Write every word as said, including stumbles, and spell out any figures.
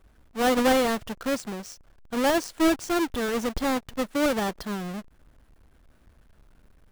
right away after Christmas, unless Fort Sumter is attacked before that time.